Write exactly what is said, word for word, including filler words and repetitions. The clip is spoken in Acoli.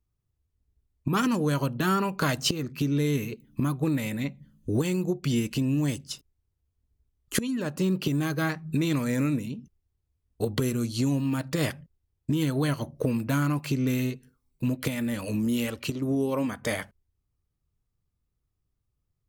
Man oweko dano kacel ki lee ma gunene weng gupye ki ngwec. Cwiny latin kinaga nino enoni obedo yom matek ni eweko kum dano ki lee mukene omyel ki lworo matek.